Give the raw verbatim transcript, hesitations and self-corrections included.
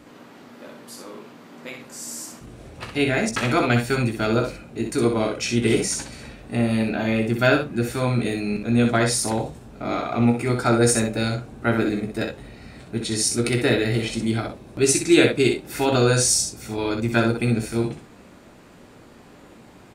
Yeah, so thanks. Hey guys, I got my film developed. It took about three days, and I developed the film in a nearby store, uh, Amokyo Colour Center Private Limited, which is located at the H D B hub. Basically, I paid four dollars for developing the film.